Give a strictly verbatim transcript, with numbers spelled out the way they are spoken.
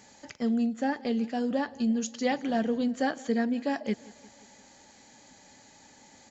ehungintza, elikadura industriak, larrugintza, zeramika eta